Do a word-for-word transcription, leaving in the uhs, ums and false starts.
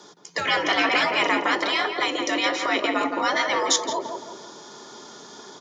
Durante la Gran Guerra Patria, la editorial fue evacuada de Moscú.